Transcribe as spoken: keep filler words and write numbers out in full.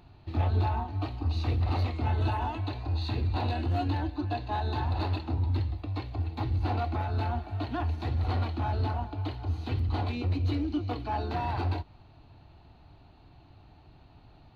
kala, shake kala, shake kala na kuta kala, sarapala, na sarapala, shake bibi chindu to kala.